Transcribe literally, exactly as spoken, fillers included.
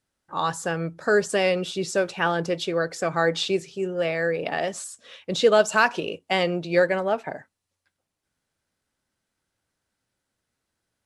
awesome person. She's so talented. She works so hard. She's hilarious and she loves hockey, and you're going to love her.